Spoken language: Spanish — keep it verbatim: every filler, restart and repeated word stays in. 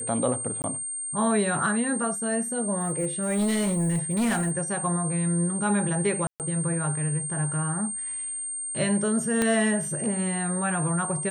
estando a las personas. Obvio, a mí me pasó eso como que yo vine indefinidamente, o sea, como que nunca me planteé cuánto tiempo iba a querer estar acá. Entonces, eh, bueno, por una cuestión